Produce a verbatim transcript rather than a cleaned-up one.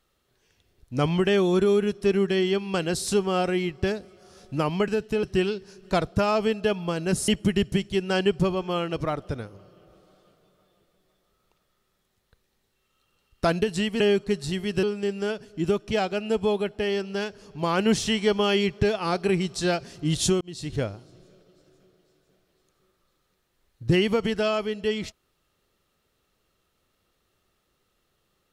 നമ്മുടെ ഓരോരുത്തരുടെയും മനസ്സ് മാറിയിട്ട് നമ്മുടെ തലത്തിൽ കർത്താവിൻ്റെ മനസ്സിൽ പിടിപ്പിക്കുന്ന അനുഭവമാണ് പ്രാർത്ഥന. തൻ്റെ ജീവിതമൊക്കെ ജീവിതത്തിൽ നിന്ന് ഇതൊക്കെ അകന്നു പോകട്ടെ എന്ന് മാനുഷികമായിട്ട് ആഗ്രഹിച്ച ഈശോ മിശിഹ ദൈവപിതാവിൻ്റെ